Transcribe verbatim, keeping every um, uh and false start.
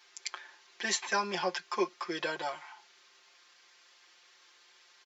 Please tell me how to cook kuih dadar.